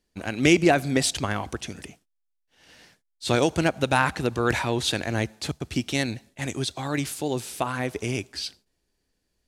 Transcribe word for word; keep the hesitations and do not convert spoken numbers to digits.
and maybe I've missed my opportunity. So I opened up the back of the birdhouse and, and I took a peek in, and it was already full of five eggs.